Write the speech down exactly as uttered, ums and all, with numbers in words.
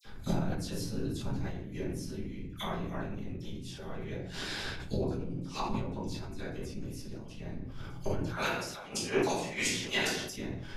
呃，这次串台源自于二零二零年底十二月，我跟好朋友彭强在北京的一次聊天，我们谈了三个月，过去十年的时间，